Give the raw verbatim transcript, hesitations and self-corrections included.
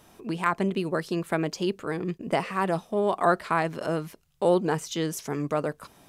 We happened to be working from a tape room that had a whole archive of old messages from Brother